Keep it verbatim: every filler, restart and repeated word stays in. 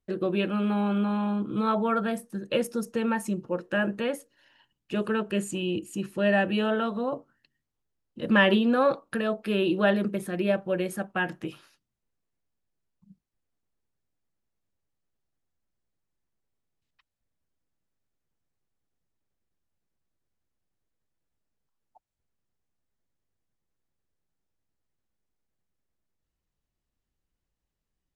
el gobierno no, no, no aborda est- estos temas importantes. Yo creo que si, si fuera biólogo eh, marino, creo que igual empezaría por esa parte.